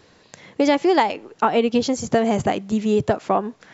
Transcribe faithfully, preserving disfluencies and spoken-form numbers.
which I feel like our education system has like deviated from